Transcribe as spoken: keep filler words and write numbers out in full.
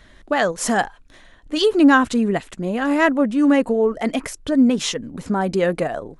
Well, sir, the evening after you left me, I had what you may call an explanation with my dear girl.